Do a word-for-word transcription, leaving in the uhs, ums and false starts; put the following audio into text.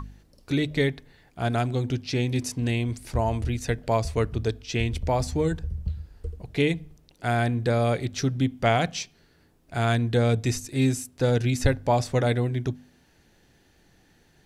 click it, and I'm going to change its name from reset password to the change password. Okay, and uh, it should be patch, and uh, this is the reset password. I don't need to